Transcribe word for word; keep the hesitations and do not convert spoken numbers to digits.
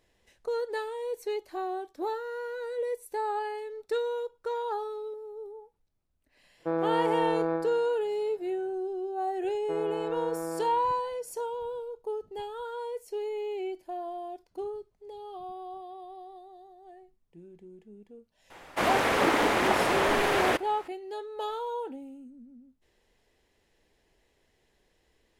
Good night, sweetheart, while it's time to go. I hate to leave you, I really must say so. Good night, sweetheart, good night. Do do do do. Three o'clock in the morning.